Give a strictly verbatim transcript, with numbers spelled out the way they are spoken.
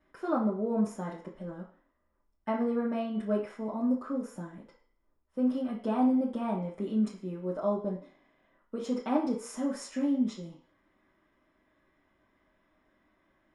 Full on the warm side of the pillow, Emily remained wakeful on the cool side, thinking again and again of the interview with Alban, which had ended so strangely.